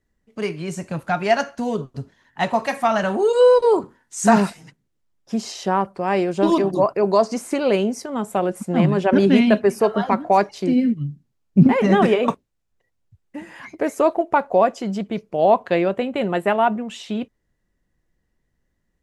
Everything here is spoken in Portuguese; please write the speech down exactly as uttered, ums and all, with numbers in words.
preguiça que eu ficava, e era tudo. Aí qualquer fala era, uh, Ah, sabe? que chato. Ai, eu já eu, Tudo. go- eu gosto de silêncio na sala de Não, cinema, eu já me irrita a também, ainda pessoa com mais no pacote. cinema. É, não, e aí? Entendeu? A pessoa com pacote de pipoca, eu até entendo, mas ela abre um chip